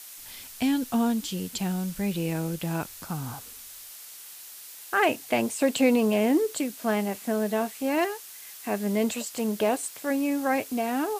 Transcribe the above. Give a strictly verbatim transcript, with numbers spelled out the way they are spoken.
and on g town radio dot com. Hi, thanks for tuning in to Planet Philadelphia. Have an interesting guest for you right now.